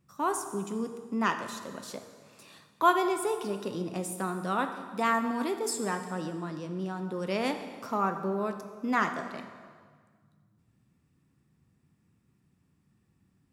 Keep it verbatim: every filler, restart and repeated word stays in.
خاص وجود نداشته باشه. قابل ذکره که این استاندارد در مورد صورت‌های مالی میان دوره کاربرد نداره.